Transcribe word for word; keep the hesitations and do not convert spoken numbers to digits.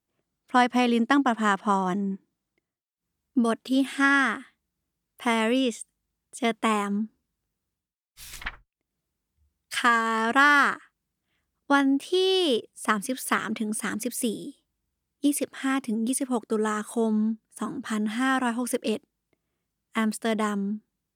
พลอยไพลินตั้งประภาพรบทที่ห้า Paris เจอแตมคาร่าวันที่สามสิบสามถึงสามสิบสี่ ยี่สิบห้าถึงยี่สิบหกตุลาคมสองพันห้าร้อยหกสิบเอ็ดอัมสเตอร์ดัม